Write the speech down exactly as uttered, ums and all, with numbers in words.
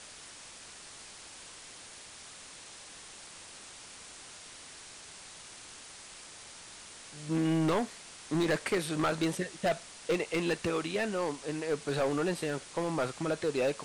No, mira que eso es más bien, se- o sea, en, en la teoría no, en, eh, pues a uno le enseñan como más como la teoría de